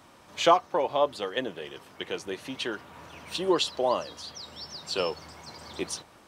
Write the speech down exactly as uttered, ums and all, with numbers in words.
ShockPro hubs are innovative because they feature fewer splines. So it's